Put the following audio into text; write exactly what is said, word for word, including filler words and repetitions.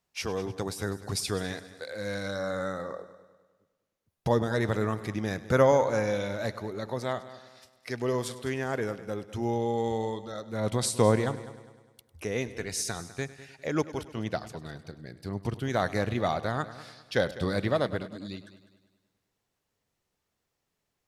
ci vuole tutta questa questione. Eh, poi magari parlerò anche di me, però eh, ecco, la cosa che volevo sottolineare dal, dal tuo, da, dalla tua storia, che è interessante, è l'opportunità fondamentalmente, un'opportunità che è arrivata, certo, è arrivata per le